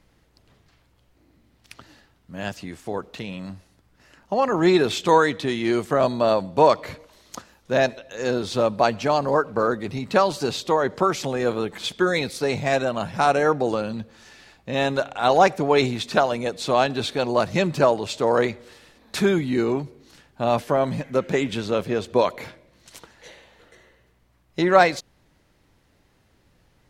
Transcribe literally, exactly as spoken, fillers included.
Matthew fourteen. I want to read a story to you from a book that is uh, by John Ortberg, and he tells this story personally of an experience they had in a hot air balloon, and I like the way he's telling it, so I'm just going to let him tell the story to you uh, from the pages of his book. He writes,